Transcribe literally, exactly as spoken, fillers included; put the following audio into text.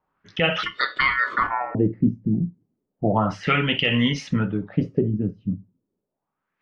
quatre des cristaux pour un seul mécanisme de cristallisation.